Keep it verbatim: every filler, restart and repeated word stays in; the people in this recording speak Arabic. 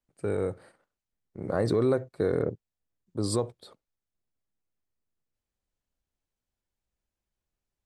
آه، عايز اقول لك آه، بالظبط.